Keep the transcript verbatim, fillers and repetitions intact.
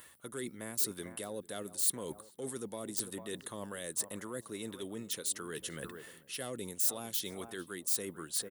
A great mass of them galloped out of the smoke, over the bodies of their dead comrades, and directly into the Winchester regiment, shouting and slashing with their great sabers.